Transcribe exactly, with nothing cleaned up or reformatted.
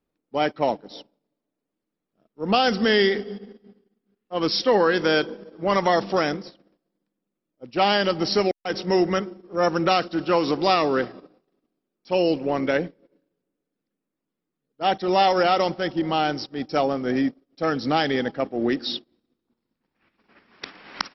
Black Caucus. Reminds me of a story that one of our friends, a giant of the civil rights movement, Reverend Doctor Joseph Lowery, told one day. Doctor Lowery, I don't think he minds me telling that he turns ninety in a couple of weeks.